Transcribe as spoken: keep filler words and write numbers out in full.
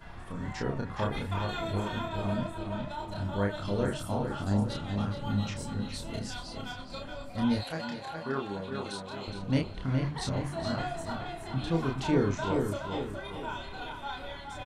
Furniture, the carpet, and bright colors, all kinds of laughing in children's faces. And the effective queer world make time himself laugh until the tears roll.